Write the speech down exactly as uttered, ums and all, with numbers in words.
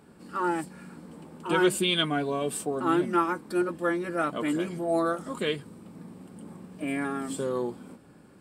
Uh, Give I'm, Athena my love for me. I'm not going to bring it up okay. anymore. Okay. And so